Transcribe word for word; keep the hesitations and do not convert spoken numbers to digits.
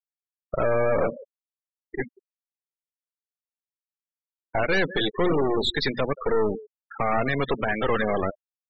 आ, अरे बिल्कुल उसकी चिंता मत करो, खाने में तो बैंगर होने वाला है।